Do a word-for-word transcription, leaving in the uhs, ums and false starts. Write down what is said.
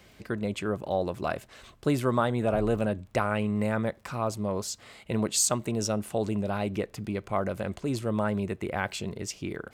sacred nature of all of life. Please remind me that I live in a dynamic cosmos in which something is unfolding that I get to be a part of. And please remind me that the action is here.